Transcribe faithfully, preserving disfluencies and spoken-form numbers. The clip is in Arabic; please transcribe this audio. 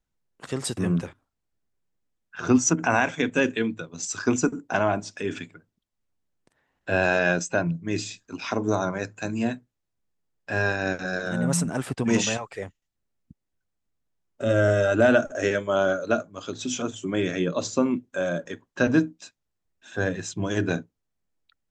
خلصت امتى؟ امم خلصت، انا عارف هي ابتدت امتى، بس خلصت انا ما عنديش اي فكره. آه استنى، ماشي، الحرب العالميه الثانيه. يعني آه مثلا ألف وتمنمية ماشي. وكام؟ آه لا لا، هي ما لا ما خلصتش ألف وتسعمية، هي اصلا آه ابتدت في اسمه ايه ده،